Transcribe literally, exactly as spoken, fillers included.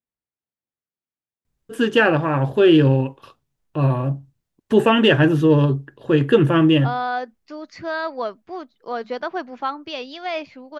自驾的话会有呃不方便，还是说会更方便？呃，租车我不，我觉得会不方便，因为如果